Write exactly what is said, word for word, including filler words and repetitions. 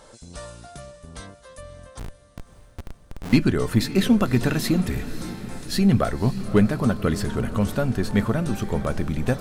LibreOffice es un paquete reciente. Sin embargo, cuenta con actualizaciones constantes, mejorando su compatibilidad